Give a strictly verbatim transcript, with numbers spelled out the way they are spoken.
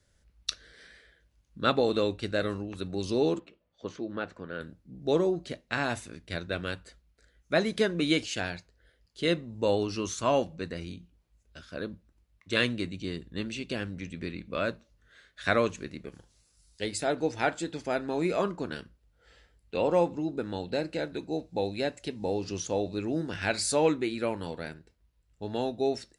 مبادا که در آن روز بزرگ خصومت کنند. برو که عفو کردمت، ولیکن به یک شرط که باج و صاف بدهی. آخر جنگ دیگه، نمیشه که همجوری بری، باید خراج بدی به ما. قیصر گفت هرچه تو فرمایی آن کنم. داراب رو به مادر کرد و گفت باید که باج و صاف روم هر سال به ایران آرند. هما گفت